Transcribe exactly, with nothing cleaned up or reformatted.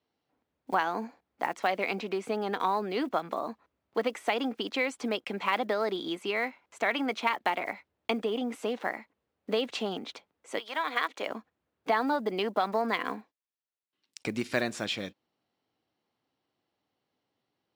Well, that's why they're introducing an all-new Bumble, with exciting features to make compatibility easier, starting the chat better, and dating safer. They've changed, so you don't have to. Download the new Bumble now. Che differenza c'è